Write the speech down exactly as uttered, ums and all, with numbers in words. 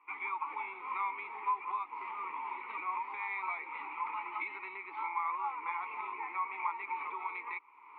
Ville Queens, know me, Slow Bucks, you know what I'm saying? Like, these are the niggas from my hood, man. I see, you know what I mean, my niggas doing it. They